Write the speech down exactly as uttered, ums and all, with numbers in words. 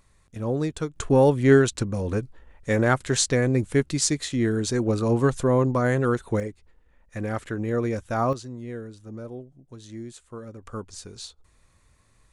It only took twelve years to build it, and after standing fifty-six years it was overthrown by an earthquake, and after nearly a thousand years the metal was used for other purposes.